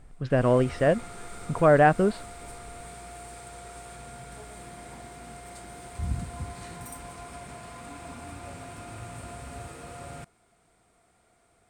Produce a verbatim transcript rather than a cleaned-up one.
Was that all he said? Inquired Athos.